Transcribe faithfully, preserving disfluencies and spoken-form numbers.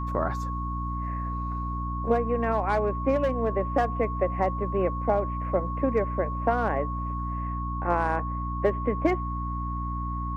for us? Well, you know, I was dealing with a subject that had to be approached from two different sides. Uh, the statistics